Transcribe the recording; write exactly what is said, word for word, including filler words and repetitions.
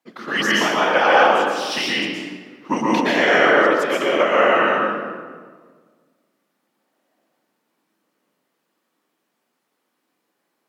Increase my balance sheet. Who cares? It's gonna earn.